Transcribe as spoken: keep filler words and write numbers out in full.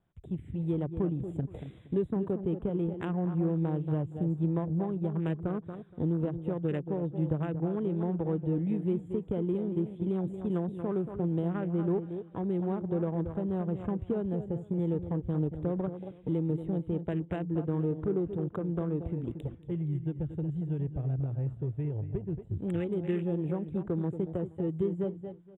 qui fuyait la police. De son côté, Calais a rendu hommage à Cindy Morvan hier matin. En ouverture de la course du Dragon, les membres de l'U V C Calais ont défilé en silence sur le front de mer à vélo en mémoire de leur entraîneur et championne assassinée le trente et un octobre. L'émotion était palpable dans le peloton comme dans le public. Élise, deux personnes isolées par la marée sauvées en Bédotie. Oui, les deux jeunes gens qui commençaient à se déshabiller.